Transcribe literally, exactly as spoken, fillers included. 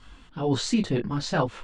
I will see to it myself.